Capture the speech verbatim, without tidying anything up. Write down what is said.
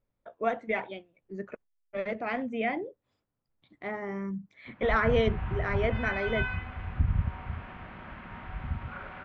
وقت بيع يعني ذكريات عندي يعني. آه الأعياد الأعياد مع العيلة